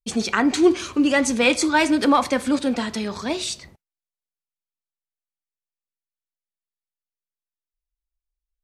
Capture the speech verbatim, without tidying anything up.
sich nicht antun, um die ganze Welt zu reisen und immer auf der Flucht. Und da hat er ja auch recht.